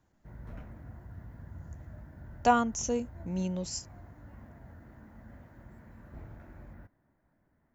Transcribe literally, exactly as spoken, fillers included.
танцы минус